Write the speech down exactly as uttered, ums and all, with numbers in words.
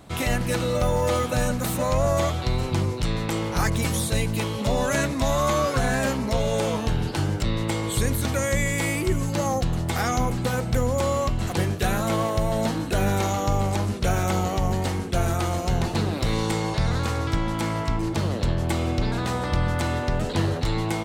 Can't get lower than the floor. I keep sinking more and more and more. Since the day you walked out that door, I've been down, down, down, down.